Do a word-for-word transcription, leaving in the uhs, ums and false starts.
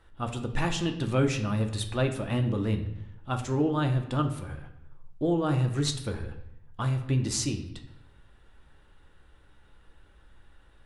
After the passionate devotion I have displayed for Anne Boleyn, after all I have done for her, all I have risked for her, I have been deceived.